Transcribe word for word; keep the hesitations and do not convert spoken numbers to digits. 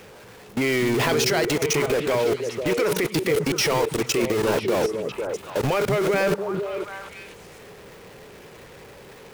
You have a strategy for achieving that goal. You've got a fifty fifty chance of achieving that goal. On my program,